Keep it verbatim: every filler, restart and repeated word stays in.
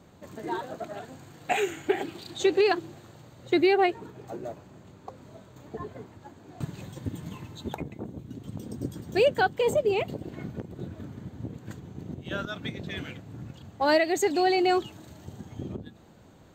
शुक्रिया शुक्रिया भाई। भैया कप कैसे दिए? ये हजार रुपए के छह मिनट। और अगर सिर्फ दो लेने हो?